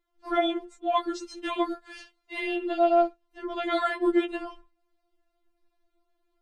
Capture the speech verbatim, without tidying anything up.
from walkers at the door, and uh, they're like, all right, we're good now.